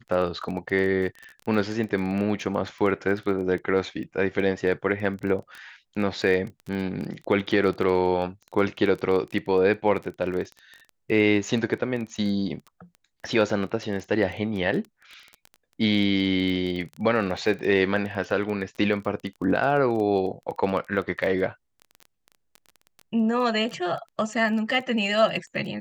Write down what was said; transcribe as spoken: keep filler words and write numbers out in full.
resultados, como que uno se siente mucho más fuerte después de hacer CrossFit, a diferencia de, por ejemplo, no sé, mm, cualquier otro, cualquier otro tipo de deporte, tal vez. Eh, siento que también si, si vas a natación estaría genial. Y bueno, no sé, eh, ¿manejas algún estilo en particular o, o como lo que caiga? No, de hecho, o sea, nunca he tenido experiencia